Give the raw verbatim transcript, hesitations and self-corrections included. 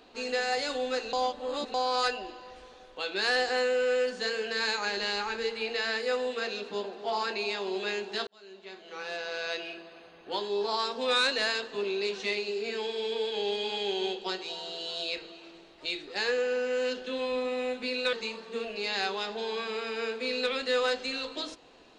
يوم الفرقان وما أنزلنا على عبدنا يوم الفرقان يوم التقى الجمعان والله على كل شيء قدير إذ أنتم بالعدوة الدنيا وهم بالعدوة القصوى